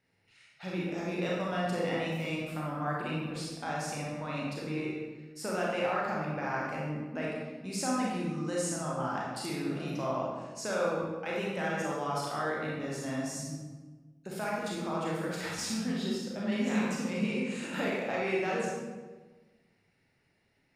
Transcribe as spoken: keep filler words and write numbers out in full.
Have you have you implemented anything from a marketing pers uh, standpoint to be so that they are coming back? And, like, you sound like you listen a lot to people, so I think that is a lost art in business. The fact that you called your first customer is just amazing Yeah. to me. Like, I mean, that is